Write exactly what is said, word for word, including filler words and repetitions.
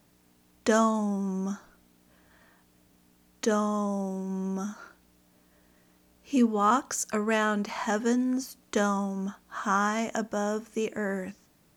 dome, dome. He walks around heaven's dome high above the earth.